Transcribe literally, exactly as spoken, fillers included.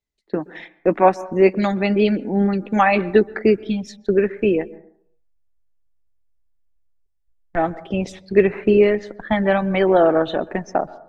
Tu. Eu posso dizer que não vendi muito mais do que quinze fotografias. Pronto, quinze fotografias renderam mil euros, já pensaste?